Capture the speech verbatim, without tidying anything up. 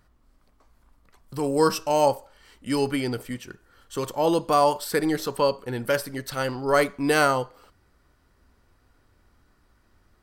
the worse off you'll be in the future. So it's all about setting yourself up and investing your time right now